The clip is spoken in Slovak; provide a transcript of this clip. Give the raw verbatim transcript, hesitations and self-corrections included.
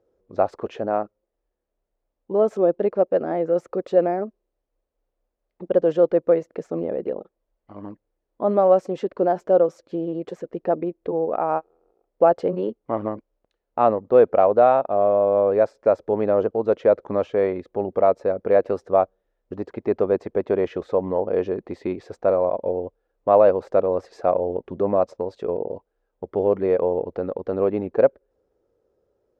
zaskočená? Bola som aj prekvapená, aj zaskočená, pretože o tej poistke som nevedela. Áno. On mal vlastne všetko na starosti, čo sa týka bytu a platení. Áno. Áno, to je pravda. Ja si teda spomínam, že od začiatku našej spolupráce a priateľstva vždycky tieto veci Peťo riešil so mnou, že ty si sa starala o malého, starala si sa o tú domácnosť, o, o pohodlie, o, o, ten, o ten rodinný krb.